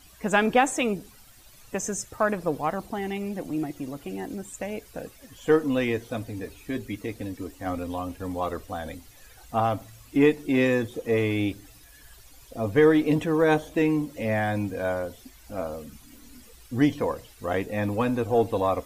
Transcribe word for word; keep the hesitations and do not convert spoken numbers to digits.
Because I'm guessing this is part of the water planning that we might be looking at in the state. But certainly it's something that should be taken into account in long-term water planning. Uh, it is a, a very interesting and uh, uh, resource, right? And one that holds a lot of